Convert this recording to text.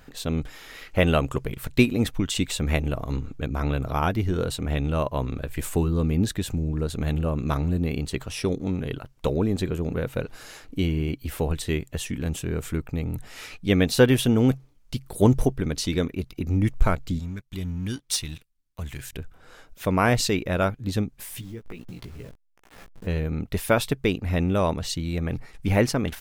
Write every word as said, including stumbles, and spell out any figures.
som handler om global fordelingspolitik, som handler om manglende rettigheder, som handler om, at vi fodrer menneskesmugler, som handler om manglende integration, eller dårlig integration i hvert fald, i, i forhold til asylansøgere og flygtninge. Jamen, så er det jo sådan nogle af de grundproblematikker, et, et nyt paradigme bliver nødt til at løfte. For mig at se, er der ligesom fire ben i det her. Øhm, det første ben handler om at sige, at vi har alle sammen en